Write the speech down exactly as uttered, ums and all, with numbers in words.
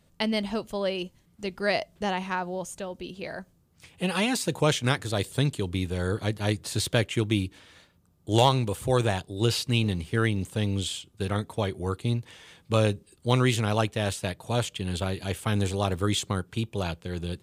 And then hopefully the grit that I have will still be here. And I asked the question not because I think you'll be there. I, I suspect you'll be long before that listening and hearing things that aren't quite working. But one reason I like to ask that question is I, I find there's a lot of very smart people out there that